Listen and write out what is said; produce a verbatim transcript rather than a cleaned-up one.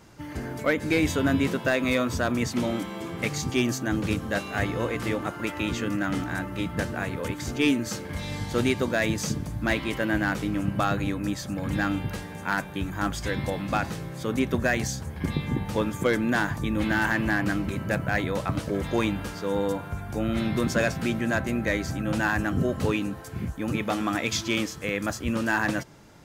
Alright guys, so nandito tayo ngayon sa mismong exchange ng gate dot i o. Ito yung application ng uh, gate dot i o exchange. So dito guys, makikita na natin yung value mismo ng ating Hamster Kombat. So dito guys, confirm na, inunahan na ng gate dot i o ang KuCoin. So kung dun sa last video natin guys, inunahan ng KuCoin yung ibang mga exchange, eh mas inunahan na